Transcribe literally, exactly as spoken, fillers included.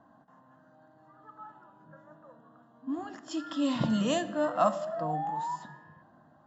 мультики лего автобус